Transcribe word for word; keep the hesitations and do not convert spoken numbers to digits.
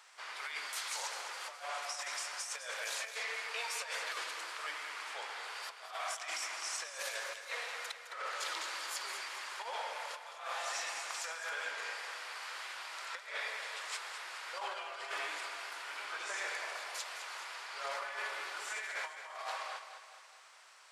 three, four, five, six, seven. Again, inside two, three, four, five, six, seven. Again, two, three, four, five, six, seven. Okay. Now we're ready to do the second part. We are ready to do the second part.